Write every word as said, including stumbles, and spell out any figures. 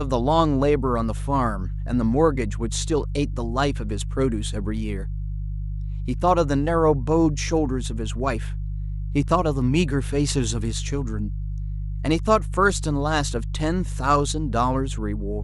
of the long labor on the farm and the mortgage which still ate the life of his produce every year. He thought of the narrow-bowed shoulders of his wife. He thought of the meager faces of his children. And he thought first and last of ten thousand dollars reward.